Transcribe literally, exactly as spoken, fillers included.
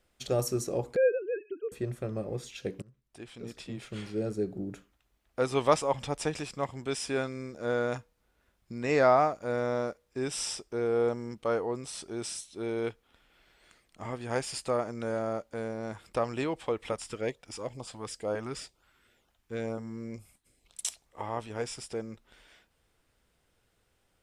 Straße ist auch geil. Auf jeden Fall mal auschecken. Das klingt Definitiv. schon sehr, sehr gut. Also was auch tatsächlich noch ein bisschen äh, näher äh, ist ähm, bei uns ist, äh, ah, wie heißt es da in der, äh, da am Leopoldplatz direkt, ist auch noch so was Geiles. Ähm, ah, wie heißt es denn?